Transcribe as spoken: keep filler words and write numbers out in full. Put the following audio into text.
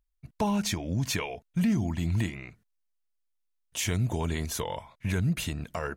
八九五九六零零。全国连锁人品耳